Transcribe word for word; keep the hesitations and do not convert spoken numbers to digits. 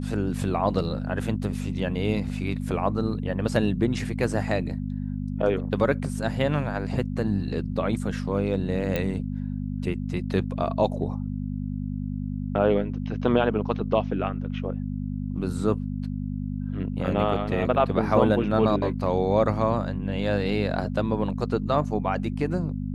في ال- في العضل، عارف انت في يعني ايه في في العضل، يعني مثلا البنش في كذا حاجة. ايوه. كنت بركز احيانا على الحتة ال- الضعيفة شوية اللي هي ايه ت- ت- تبقى اقوى. ايوه انت بتهتم يعني بنقاط الضعف اللي عندك شويه. بالظبط. مم. يعني انا كنت انا كنت بلعب بنظام بحاول بوش ان انا بول ليج. اطورها ان هي ايه اهتم بنقاط الضعف وبعد كده